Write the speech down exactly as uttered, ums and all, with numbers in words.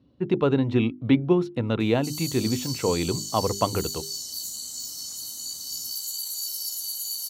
രണ്ടായിരത്തി പതിനഞ്ചിൽ big boss എന്ന റിയാലിറ്റി ടെലിവിഷൻ ഷോയിലും അവർ പങ്കെടുത്തു.